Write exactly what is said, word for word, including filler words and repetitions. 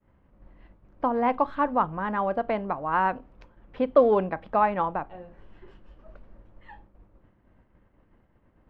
ตอนแรกก็คาดหวังมากนะว่าจะเป็นแบบว่าพี่ตูนกับพี่ก้อยเนาะแบบ